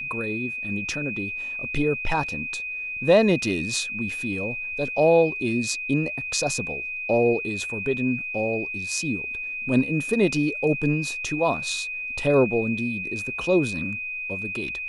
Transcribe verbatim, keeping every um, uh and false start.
grave, and eternity appear patent, then it is, we feel, that all is inaccessible, all is forbidden, all is sealed. When infinity opens to us, terrible indeed is the closing of the gate.